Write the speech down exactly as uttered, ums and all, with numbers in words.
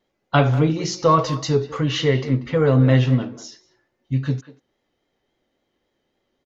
I've really started to appreciate imperial measurements. You could